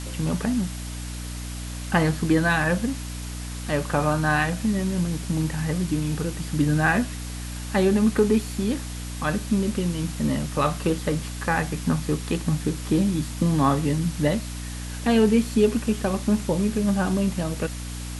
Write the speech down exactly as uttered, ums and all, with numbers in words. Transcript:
De meu pai não. Aí eu subia na árvore. Aí eu ficava lá na árvore, né? Minha mãe com muita raiva de mim por eu ter subido na árvore. Aí eu lembro que eu descia. Olha que independência, né? Eu falava que eu ia sair de casa, que não sei o que, que não sei o que. Isso com nove anos, dez. Aí eu descia porque eu estava com fome e perguntava a mãe dela pra